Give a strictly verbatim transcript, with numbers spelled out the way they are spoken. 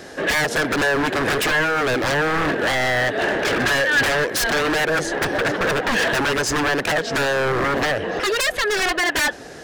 have something that we can control and own uh, that don't scream at us and make us leave on the couch, then we're okay. Can you guys tell me a little bit about